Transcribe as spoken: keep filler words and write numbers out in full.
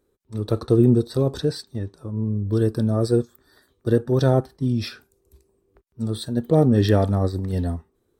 No tak to vím docela přesně. Tam bude ten název, bude pořád týž. No se neplánuje žádná změna.